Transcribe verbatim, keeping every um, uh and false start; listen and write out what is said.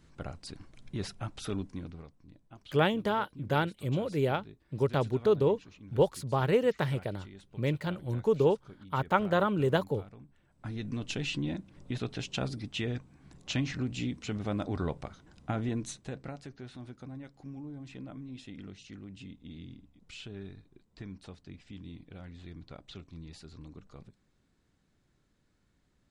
pracy. Jest absolutnie odwrotnie. Client a dan emo reya gota buto do box bahre re tahe kana. Menkhan unku do atang daram leda ko. A jednocześnie jest to też czas, gdzie część ludzi przebywa na urlopach. A więc te prace, które są wykonania, kumulują się na mniejszej ilości ludzi i przy tym, co w tej chwili realizujemy, to absolutnie nie jest sezon ogórkowy.